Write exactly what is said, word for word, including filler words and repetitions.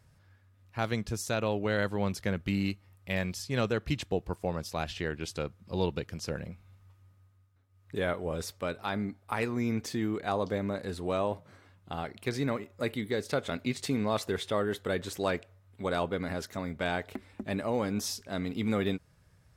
having to settle where everyone's going to be. And, you know, their Peach Bowl performance last year, just a, a little bit concerning. Yeah, it was. But I'm I lean to Alabama as well. Because, uh, you know, like you guys touched on, each team lost their starters, but I just like what Alabama has coming back. And Owens, I mean, even though he didn't